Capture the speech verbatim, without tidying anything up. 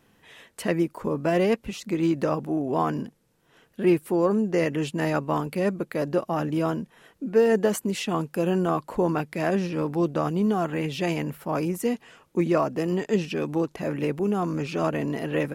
تاوی کوبره پشتگری دابووان. ریفورم در لجنه بانکه بکه دو آلیان به دست نشان کرنا کومکه جبو دانینا ریجین فایزه و یادن جبو تولیبونا مجارن ریو